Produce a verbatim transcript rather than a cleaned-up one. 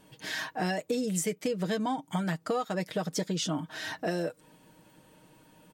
euh, et ils étaient vraiment en accord avec leurs dirigeants. Euh,